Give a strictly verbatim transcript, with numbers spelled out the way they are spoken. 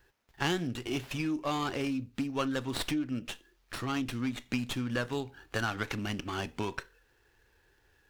And if you are a B one level student trying to reach B two level, then I recommend my book.